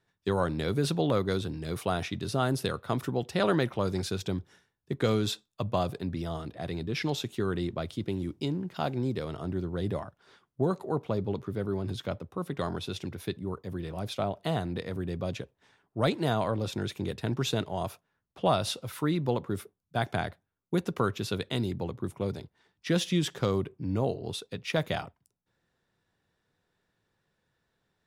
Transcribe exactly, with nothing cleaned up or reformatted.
There are no visible logos and no flashy designs. They are a comfortable, tailor-made clothing system that goes above and beyond, adding additional security by keeping you incognito and under the radar. Work or play, Bulletproof Everyone has got the perfect armor system to fit your everyday lifestyle and everyday budget. Right now, our listeners can get ten percent off plus a free Bulletproof backpack with the purchase of any Bulletproof clothing. Just use code Knowles at checkout.